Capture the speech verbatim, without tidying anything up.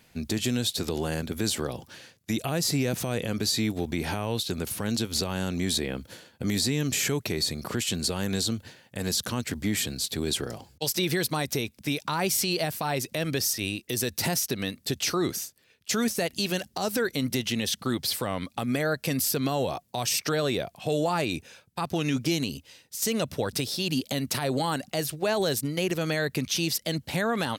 indigenous to the land of Israel. The I C F I Embassy will be housed in the Friends of Zion Museum, a museum showcasing Christian Zionism and its contributions to Israel. Well, Steve, here's my take. The I C F I's embassy is a testament to truth. Truth that even other indigenous groups from American Samoa, Australia, Hawaii, Papua New Guinea, Singapore, Tahiti, and Taiwan, as well as Native American chiefs and paramount